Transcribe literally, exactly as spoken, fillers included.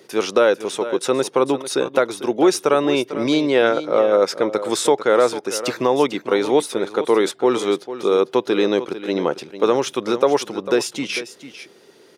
утверждает высокую ценность продукции, так, с другой стороны, менее, скажем так, высокая развитость технологий производственных, которые использует тот или иной предприниматель. Потому что для того, чтобы достичь